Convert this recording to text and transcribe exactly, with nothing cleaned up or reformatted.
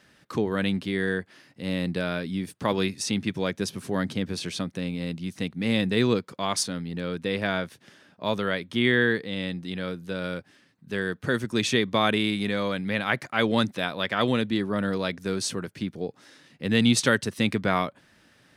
cool running gear, and uh, you've probably seen people like this before on campus or something, and you think, man, they look awesome. You know, they have all the right gear, and you know the their perfectly shaped body. You know, and man, I I want that. Like I want to be a runner like those sort of people. And then you start to think about,